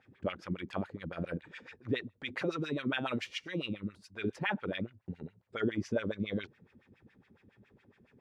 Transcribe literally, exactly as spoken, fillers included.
about somebody talking about it, that because of the amount of streams that it's happening, thirty-seven years